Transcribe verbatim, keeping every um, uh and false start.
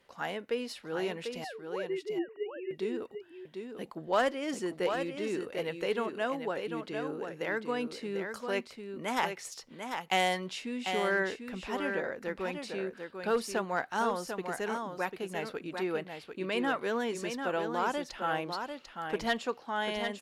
client base really client understand base really understand what you do. do. Like, what is like, it that what you do? And if they don't know what you do, they're going to click next and choose your competitor. They're going to go somewhere else because they don't recognize what you do. And you may not realize this, but a lot of times, potential clients